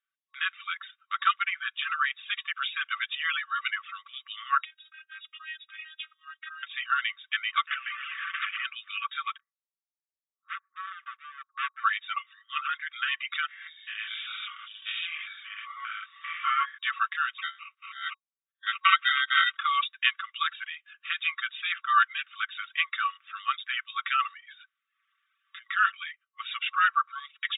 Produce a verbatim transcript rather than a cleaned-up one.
Netflix, a company that generates sixty percent of its yearly revenue from global markets, has plans to hedge foreign currency earnings in the upcoming year to handle volatility. Operates in over one hundred ninety countries. Different currencies. Cost and complexity. Hedging could safeguard Netflix's income from unstable economies. Concurrently, with subscriber growth